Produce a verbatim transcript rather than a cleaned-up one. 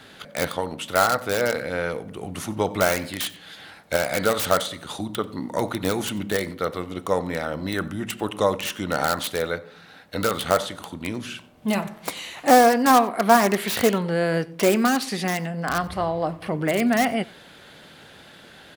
En gewoon op straat, hè, uh, op, de, op de voetbalpleintjes. Uh, en dat is hartstikke goed. Dat ook in Hilversum betekent dat, dat we de komende jaren meer buurtsportcoaches kunnen aanstellen. En dat is hartstikke goed nieuws. Ja, uh, nou waren er verschillende thema's. Er zijn een aantal uh, problemen, hè.